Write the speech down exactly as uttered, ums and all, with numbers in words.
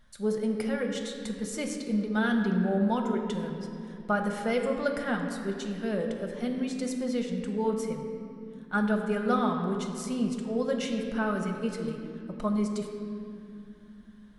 was encouraged to persist in demanding more moderate terms by the favourable accounts which he heard of Henry's disposition towards him, and of the alarm which had seized all the chief powers in Italy upon his de